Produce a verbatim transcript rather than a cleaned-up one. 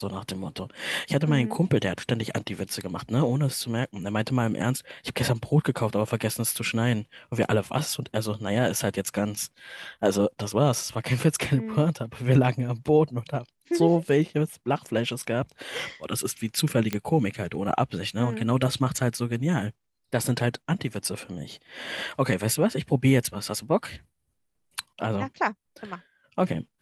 So nach dem Motto. Ich hatte mal einen Mhm. Kumpel, der hat ständig Anti-Witze gemacht, ne, ohne es zu merken. Er meinte mal im Ernst, ich habe gestern Brot gekauft, aber vergessen es zu schneiden. Und wir alle, was? Und er so, naja, ist halt jetzt ganz. Also, das war's. Es war kein Witz, keine Mhm. Pointe, aber wir lagen am Boden und haben so welches Lachfleisches gehabt. Boah, das ist wie zufällige Komik halt, ohne Absicht, ne? Und Mhm. genau das macht's halt so genial. Das sind halt Anti-Witze für mich. Okay, weißt du was? Ich probiere jetzt was. Hast du Bock? Also, Ja, klar. Immer. okay.